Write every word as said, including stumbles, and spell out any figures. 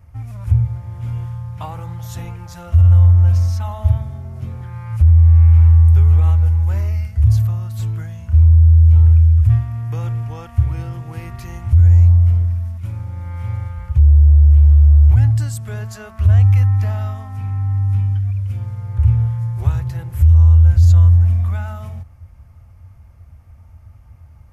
Autumn sings a lonely song. The robin waits for spring. But what will waiting bring? Winter spreads a blanket down, white and flawless on the ground.